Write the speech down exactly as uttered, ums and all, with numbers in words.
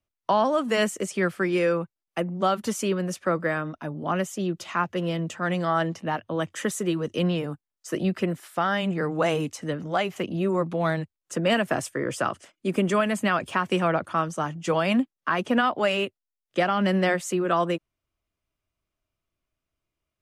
All of this is here for you. I'd love to see you in this program. I want to see you tapping in, turning on to that electricity within you so that you can find your way to the life that you were born to manifest for yourself. You can join us now at kathyheller.com slash join. I cannot wait. Get on in there, see what all the